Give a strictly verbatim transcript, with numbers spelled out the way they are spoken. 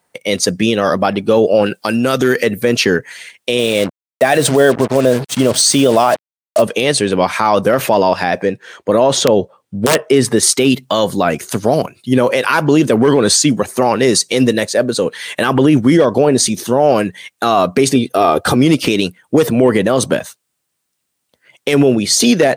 and Sabine are about to go on another adventure. And that is where we're going to, you know, see a lot of answers about how their fallout happened, but also what is the state of like Thrawn, you know, and I believe that we're going to see where Thrawn is in the next episode. And I believe we are going to see Thrawn uh, basically uh, communicating with Morgan Elsbeth. And when we see that,